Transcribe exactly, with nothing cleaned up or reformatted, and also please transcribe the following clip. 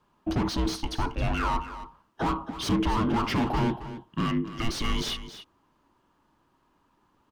plexus, that's where all your heart center and heart chakra, and this is